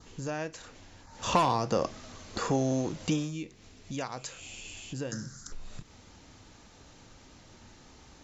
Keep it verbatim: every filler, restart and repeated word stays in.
that hard to diet then